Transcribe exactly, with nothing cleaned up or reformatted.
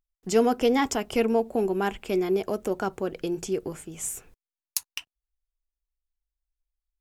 Jomo Kenyatta, ker mokwongo mar Kenya, ne otho kapod entie ofis.